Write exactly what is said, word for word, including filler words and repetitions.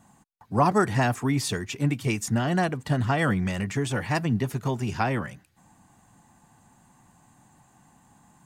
Robert Half research indicates nine out of ten hiring managers are having difficulty hiring.